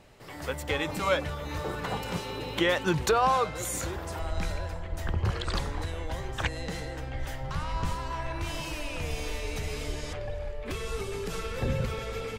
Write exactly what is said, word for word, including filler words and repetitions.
Let's get into it. Get the dogs.